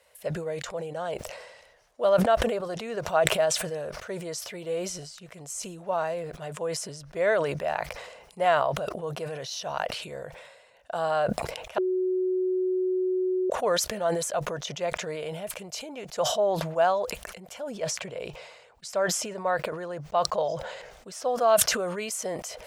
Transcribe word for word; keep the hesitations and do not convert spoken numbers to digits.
February twenty-ninth. Well, I've not been able to do the podcast for the previous three days, as you can see why. My voice is barely back now, but we'll give it a shot here. Uh, of course, been on this upward trajectory and have continued to hold well until yesterday. We started to see the market really buckle. We sold off to a recent